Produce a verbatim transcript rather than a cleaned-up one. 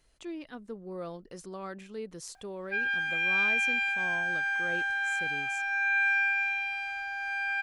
The history of the world is largely the story of the rise and fall of great cities.